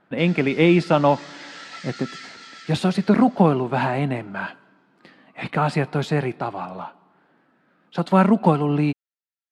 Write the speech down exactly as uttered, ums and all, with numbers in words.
Enkeli ei sano, että, että jos olisit rukoillut vähän enemmän, ehkä asiat olisi eri tavalla. Sä oot vaan rukoillut liikaa.